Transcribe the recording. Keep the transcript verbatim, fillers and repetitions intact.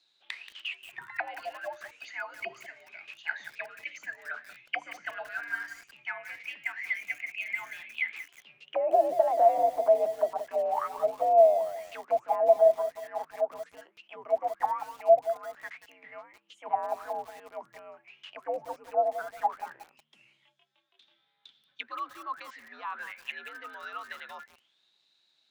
A ver, yo no me gusta que sea útil y seguro. O sea, súper útil y seguro. Es esto, lo veo más que útil que gente que tiene una idea. Creo que ahorita la clave en este proyecto, porque hay gente indeseable puede funcionar, pero que sí, empresas pueden ver cómo es factible, será producir este, este dispositivo de solución fiable. Y por último, ¿qué es viable a nivel de modelos de negocio?